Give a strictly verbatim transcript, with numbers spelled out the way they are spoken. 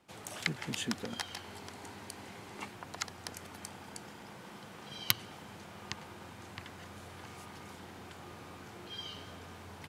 See if you can shoot that.